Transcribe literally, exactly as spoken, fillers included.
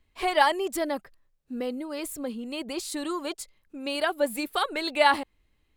ਹੈਰਾਨੀਜਨਕ! ਮੈਨੂੰ ਇਸ ਮਹੀਨੇ ਦੇ ਸ਼ੁਰੂ ਵਿੱਚ ਮੇਰਾ ਵਜ਼ੀਫ਼ਾ ਮਿਲ ਗਿਆ ਹੈ!